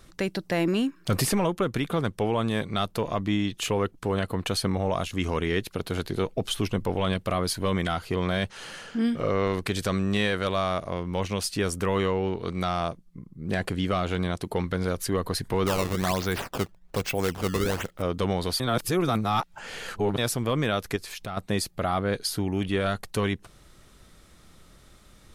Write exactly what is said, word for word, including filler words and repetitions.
tejto témy. No ty si mala úplne príkladné povolanie na to, aby človek po nejakom čase mohol až vyhorieť, pretože tieto obslužné povolania práve sú veľmi náchylné, hmm. keďže tam nie je veľa možností a zdrojov na nejaké vyváženie, na tú kompenzáciu, ako si povedala, že naozaj to, to človek dobrý domov zase. Ja som veľmi rád, keď v štátnej správe sú ľudia, ktorí